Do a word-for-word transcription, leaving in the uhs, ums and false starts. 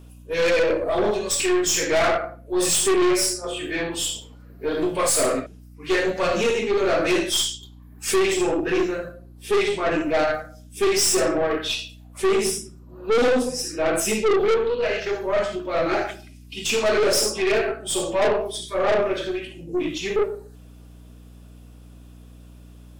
é, aonde nós queremos chegar com as experiências que nós tivemos é, no passado. Porque a Companhia de Melhoramentos fez Londrina, fez Maringá, fez Cianorte, fez muitas cidades, envolveu toda a região norte do Paraná, que tinha uma ligação direta com São Paulo, como se falava praticamente com Curitiba.